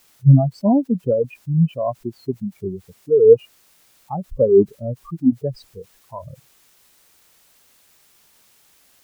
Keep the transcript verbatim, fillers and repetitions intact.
When I saw the judge finish off his signature with a flourish, I played a pretty desperate card.